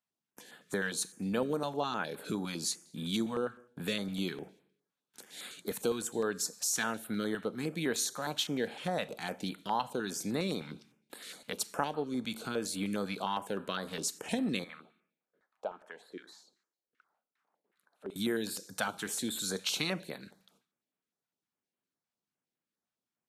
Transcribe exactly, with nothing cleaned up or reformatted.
There's no one alive who is youer than you. If those words sound familiar, but maybe you're scratching your head at the author's name, it's probably because you know the author by his pen name, Doctor Seuss. For years, Doctor Seuss was a champion